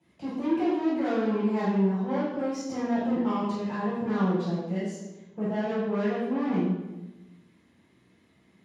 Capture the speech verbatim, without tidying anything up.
To think of your going and having the whole place done up and altered out of knowledge like this, without a word of warning!"